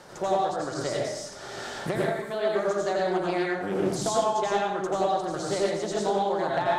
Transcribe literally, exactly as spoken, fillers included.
twelve verse number six. Very familiar verse with everyone here. Psalm chapter number twelve verse number six. In just a moment, we're going to back